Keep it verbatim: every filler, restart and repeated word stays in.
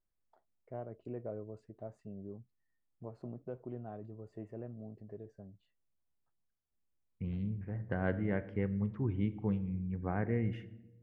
Cara, que legal, eu vou aceitar sim, viu? Gosto muito da culinária de vocês, ela é muito interessante. Sim, verdade. Aqui é muito rico em várias